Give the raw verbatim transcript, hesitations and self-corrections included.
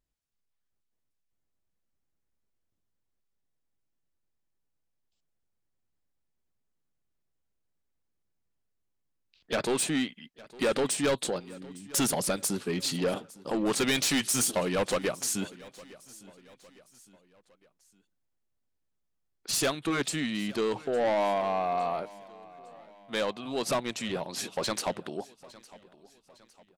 亚洲去亚洲去要转至少三次飞机啊，啊我这边去至少也要转两次。相对距离的话，没有，如果上面距离好像好像差不多，好像差不多，好像差不多。